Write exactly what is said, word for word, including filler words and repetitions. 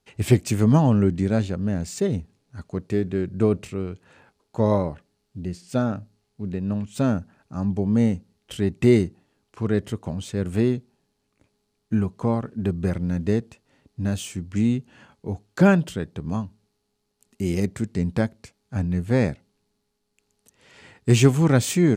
Effectivement, on ne le dira jamais assez, à côté de d'autres corps, des saints ou des non-saints, embaumés, traités pour être conservés, le corps de Bernadette n'a subi aucun traitement et est tout intact à Nevers. Et je vous rassure,